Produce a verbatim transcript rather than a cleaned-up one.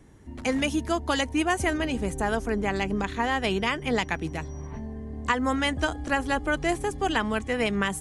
En México, colectivas se han manifestado frente a la embajada de Irán en la capital. Al momento, tras las protestas por la muerte de